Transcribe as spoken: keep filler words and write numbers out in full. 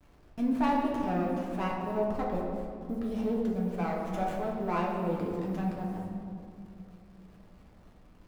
Inside the carriage sat little puppets who behaved themselves just like live ladies and gentlemen.